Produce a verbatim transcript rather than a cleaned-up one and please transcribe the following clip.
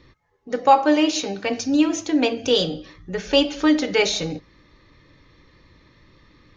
The population continues to maintain the faithful tradition.